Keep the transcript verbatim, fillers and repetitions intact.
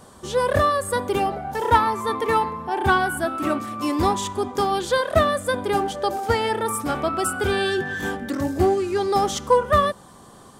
Же разотрем, разотрем, разотрем, и ножку тоже разотрем, чтоб выросла побыстрей. Другую ножку раз